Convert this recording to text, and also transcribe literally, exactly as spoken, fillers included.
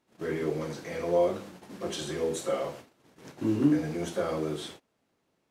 radio, one's analog, which is the old style, mm-hmm. and the new style is